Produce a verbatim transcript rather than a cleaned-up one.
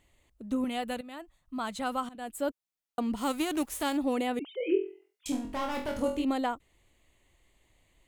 धुण्यादरम्यान माझ्या वाहनाचं संभाव्य नुकसान होण्याविषयी चिंता वाटत होती मला.